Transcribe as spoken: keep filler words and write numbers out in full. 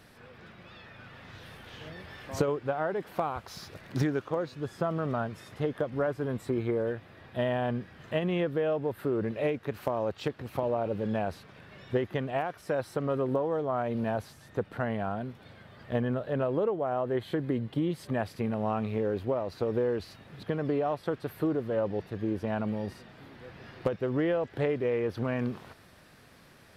So the Arctic fox, through the course of the summer months, take up residency here, and any available food, an egg could fall, a chick could fall out of the nest. They can access some of the lower lying nests to prey on, and in, in a little while there should be geese nesting along here as well. So there's, there's going to be all sorts of food available to these animals, but the real payday is when